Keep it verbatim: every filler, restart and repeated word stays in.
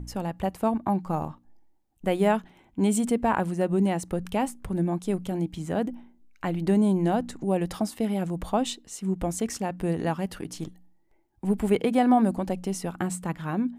sur la plateforme Anchor. D'ailleurs, n'hésitez pas à vous abonner à ce podcast pour ne manquer aucun épisode, à lui donner une note ou à le transférer à vos proches si vous pensez que cela peut leur être utile. Vous pouvez également me contacter sur Instagram,